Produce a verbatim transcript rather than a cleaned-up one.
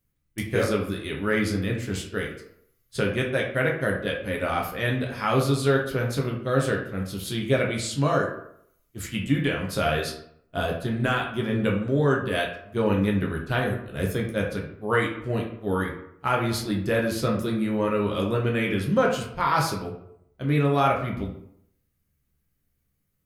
because yep. of the raise in interest rates. So get that credit card debt paid off. And houses are expensive and cars are expensive. So you got to be smart if you do downsize uh, to not get into more debt going into retirement. I think that's a great point, Corey. Obviously, debt is something you want to eliminate as much as possible. I mean, a lot of people